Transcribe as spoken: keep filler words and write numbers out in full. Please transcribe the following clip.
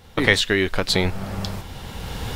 Okay, screw you, cutscene.